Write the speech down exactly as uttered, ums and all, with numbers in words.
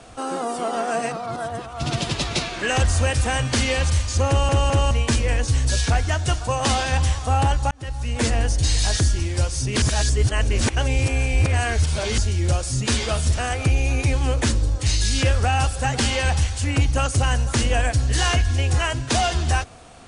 Blood, sweat and tears, so many years. The fire of the poor fall by the fears. A serious, serious in a nigga here. Serious, serious time. Year after year, treat us unfair. Lightning and thunder.